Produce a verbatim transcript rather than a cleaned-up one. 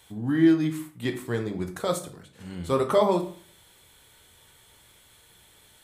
really f- get friendly with customers. Mm. So the co-host